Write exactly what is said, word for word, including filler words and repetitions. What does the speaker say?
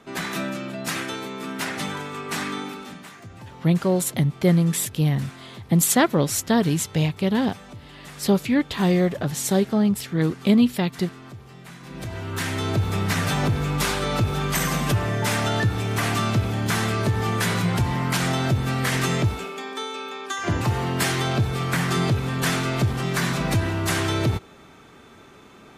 Wrinkles and thinning skin, and several studies back it up. So if you're tired of cycling through ineffective